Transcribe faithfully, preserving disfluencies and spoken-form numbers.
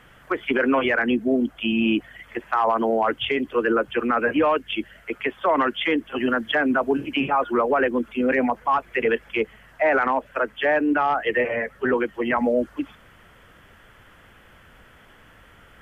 Questi per noi erano i punti che stavano al centro della giornata di oggi e che sono al centro di un'agenda politica sulla quale continueremo a battere, perché è la nostra agenda ed è quello che vogliamo conquistare.